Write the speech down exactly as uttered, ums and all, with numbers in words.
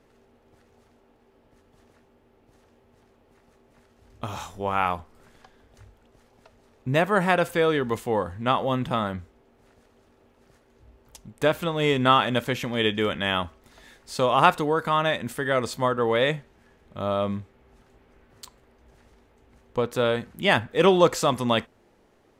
Oh, wow. Never had a failure before. Not one time. Definitely not an efficient way to do it now. So I'll have to work on it and figure out a smarter way. Um, but, uh, yeah, it'll look something like